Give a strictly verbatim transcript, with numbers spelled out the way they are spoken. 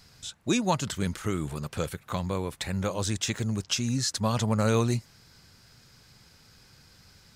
We wanted to improve on the perfect combo of tender Aussie chicken with cheese, tomato and aioli.